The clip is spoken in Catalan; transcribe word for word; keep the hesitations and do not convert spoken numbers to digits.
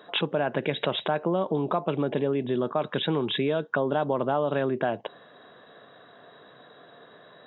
Superat aquest obstacle, un cop es materialitzi l'acord que s'anuncia, caldrà abordar la realitat.